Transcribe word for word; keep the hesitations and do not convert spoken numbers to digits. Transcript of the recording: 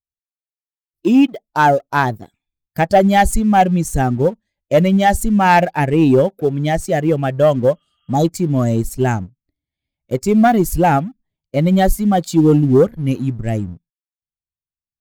Eid al-Adha kata nyasi mar misango en nyasi mar ariyo kuom nyasi ariyo madongo ma itimo e Islam. E tim mar Islam, en nyasi machiwo luor ne Ibrahim.